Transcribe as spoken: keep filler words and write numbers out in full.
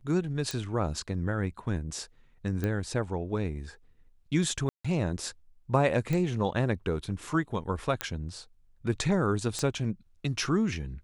Good Missus Rusk and Mary Quince, in their several ways, used to enhance, by occasional anecdotes and frequent reflections, the terrors of such an intrusion